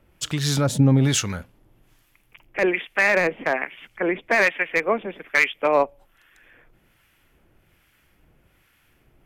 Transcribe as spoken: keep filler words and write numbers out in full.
Κλήσεις να συνομιλήσουμε. Καλησπέρα σας. Καλησπέρα σας. Εγώ σας ευχαριστώ.